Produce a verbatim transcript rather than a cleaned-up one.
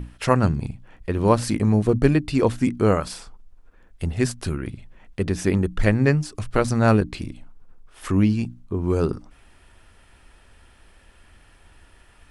astronomy, it was the immovability of the earth. In history, it is the independence of personality, free will.